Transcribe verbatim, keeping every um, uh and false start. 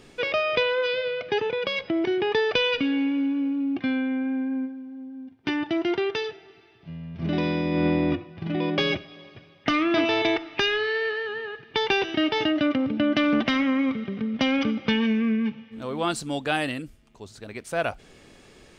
Now we wind some more gain in, of course it's going to get fatter.